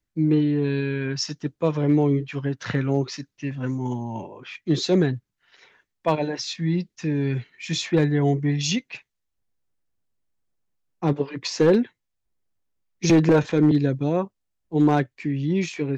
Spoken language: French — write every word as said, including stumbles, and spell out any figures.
mais euh, c'était pas vraiment une durée très longue, c'était vraiment une semaine. Par la suite, euh, je suis allé en Belgique, à Bruxelles. J'ai de la famille là-bas. On m'a accueilli, je suis